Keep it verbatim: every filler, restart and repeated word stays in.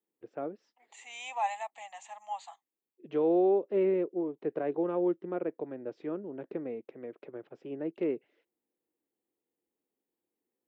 ¿sabes? Sí, vale la pena, es hermosa. Yo eh, u- te traigo una última recomendación, una que me, que me, que me fascina y que